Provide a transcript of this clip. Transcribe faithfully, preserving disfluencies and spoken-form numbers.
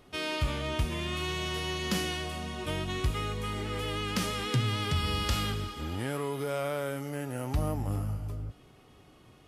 Не ругай меня, мама,